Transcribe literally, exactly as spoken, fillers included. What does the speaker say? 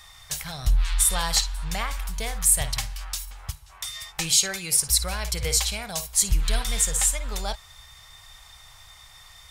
com slash Mac Dev Center. Be sure you subscribe to this channel so you don't miss a single episode.